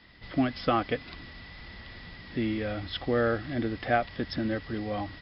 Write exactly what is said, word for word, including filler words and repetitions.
point socket. The uh, square end of the tap fits in there pretty well.